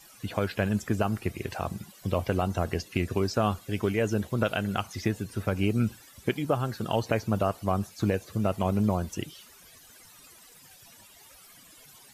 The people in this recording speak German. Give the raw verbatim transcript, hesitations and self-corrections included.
Schleswig-Holstein insgesamt gewählt haben. Und auch der Landtag ist viel größer. Regulär sind hunderteinundachtzig Sitze zu vergeben. Mit Überhangs- und Ausgleichsmandaten waren es zuletzt hundertneunundneunzig.